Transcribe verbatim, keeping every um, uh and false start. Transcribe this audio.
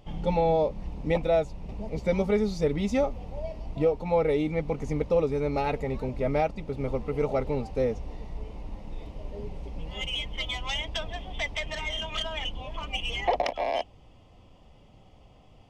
como mientras usted me ofrece su servicio, yo como reírme porque siempre todos los días me marcan y como que ya me harto y pues mejor prefiero jugar con ustedes. Muy bien, señor. Bueno, entonces usted tendrá el número de algún familiar.